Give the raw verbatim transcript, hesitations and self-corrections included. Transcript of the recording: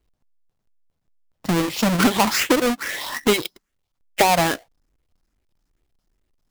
Sim, sim. Nossa, e cara